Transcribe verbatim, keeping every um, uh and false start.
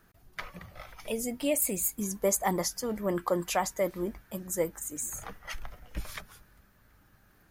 Eisegesis is best understood when contrasted with exegesis.